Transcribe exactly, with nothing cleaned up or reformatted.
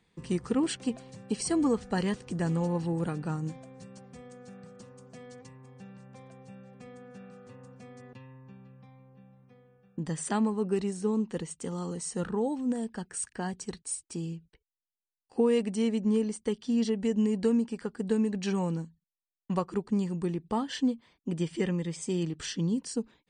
и кружки, и все было в порядке до нового урагана. До самого горизонта расстилалась ровная, как скатерть, степь. Кое-где виднелись такие же бедные домики, как и домик Джона. Вокруг них были пашни, где фермеры сеяли пшеницу